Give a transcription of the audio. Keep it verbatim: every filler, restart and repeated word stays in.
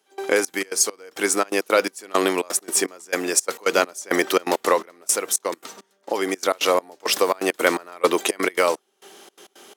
S B S odaje priznanje tradicionalnim vlasnicima zemlje sa koje danas emitujemo program na srpskom. Ovim izražavamo poštovanje prema narodu Kemrigal.